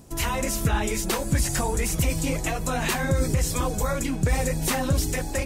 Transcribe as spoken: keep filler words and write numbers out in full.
Tightest, flyest, dopest, coldest, take you ever heard. That's my word, you better tell them step they